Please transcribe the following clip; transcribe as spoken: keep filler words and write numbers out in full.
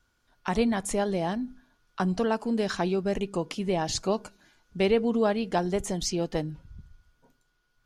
Haren atzealdean, antolakunde jaioberriko kide askok bere buruari galdetzen zioten.